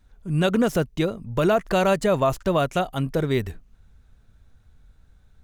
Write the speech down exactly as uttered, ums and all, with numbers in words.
नग्न सत्य बलात्काराच्या वास्तवाचा अंतर्वेध